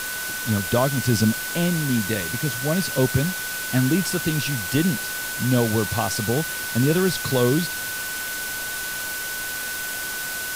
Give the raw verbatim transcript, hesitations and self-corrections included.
you know, dogmatism any day, because one is open and leads to things you didn't know were possible, and the other is closed